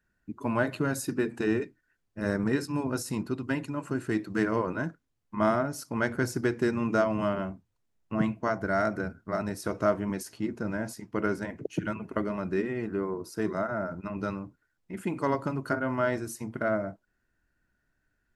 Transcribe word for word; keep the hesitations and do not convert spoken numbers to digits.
E como é que o S B T, é, mesmo assim, tudo bem que não foi feito B O, né? Mas como é que o S B T não dá uma, uma enquadrada lá nesse Otávio Mesquita, né? Assim, por exemplo, tirando o programa dele, ou sei lá, não dando. Enfim, colocando o cara mais assim para